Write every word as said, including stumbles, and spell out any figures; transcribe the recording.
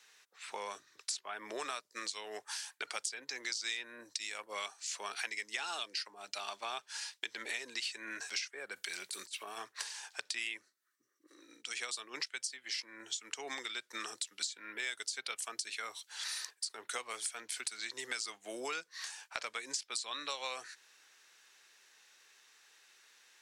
vor zwei Monaten so eine Patientin gesehen, die aber vor einigen Jahren schon mal da war, mit einem ähnlichen Beschwerdebild. Und zwar hat die durchaus an unspezifischen Symptomen gelitten, hat ein bisschen mehr gezittert, fand sich auch in seinem Körper, fand, fühlte sich nicht mehr so wohl, hat aber insbesondere